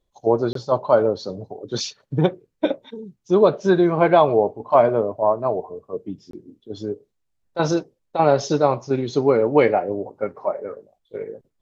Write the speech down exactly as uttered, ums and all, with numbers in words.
活着就是要快乐生活，就是如果自律会让我不快乐的话，那我何何必自律？就是，但是当然适当自律是为了未来我更快乐嘛，所以